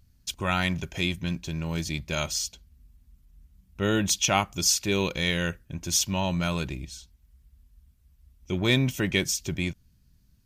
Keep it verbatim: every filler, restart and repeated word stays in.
grind the pavement to noisy dust. Birds chop the still air into small melodies. The wind forgets to be